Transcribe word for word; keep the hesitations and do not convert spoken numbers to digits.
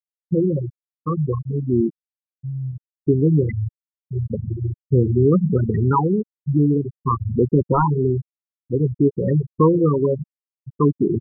Thế là có dọn cái gì trên cái nhà thường múa và để nấu dưa hoặc để cho có ăn luôn, để mình chia sẻ một số uh, câu chuyện